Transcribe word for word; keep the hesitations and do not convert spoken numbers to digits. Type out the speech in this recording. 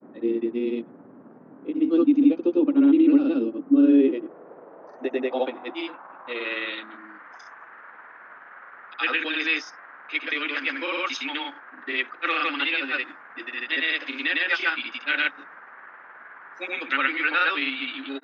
eh, es no tirar todo para el mismo lado, no de, de, de competir. Eh, a ver cuál es, qué categoría es mejor, sino de buscar otras maneras de, de, de, de tener inercia y tirar juntos para el mismo lado y, y